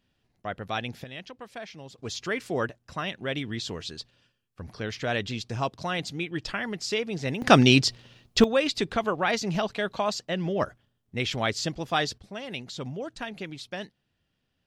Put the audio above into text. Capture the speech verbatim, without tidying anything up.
by providing financial professionals with straightforward, client-ready resources. From clear strategies to help clients meet retirement savings and income needs to ways to cover rising healthcare costs and more, Nationwide simplifies planning so more time can be spent